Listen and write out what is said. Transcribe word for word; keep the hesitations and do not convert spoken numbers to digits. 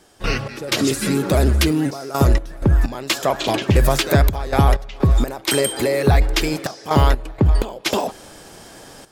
Me suit and Timberland. Man strap up, never step higher. Man I play play like Peter Pan. Pow pow.